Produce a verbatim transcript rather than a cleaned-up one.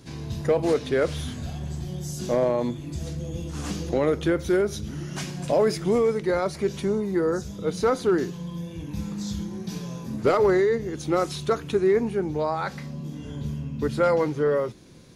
Couple of tips. Um, one of the tips is always glue the gasket to your accessory. That way it's not stuck to the engine block, which that one's there.